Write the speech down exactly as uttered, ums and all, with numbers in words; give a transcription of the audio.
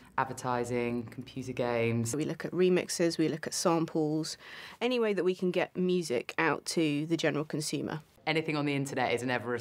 Advertising, computer games. We look at remixes, we look at samples, any way that we can get music out to the general consumer. Anything on the internet is an ever